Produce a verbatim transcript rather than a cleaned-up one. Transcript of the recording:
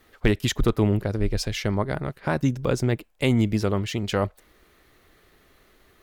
hogy egy kis kutatómunkát végezhessen magának. Hát itt bazd meg ennyi bizalom sincs a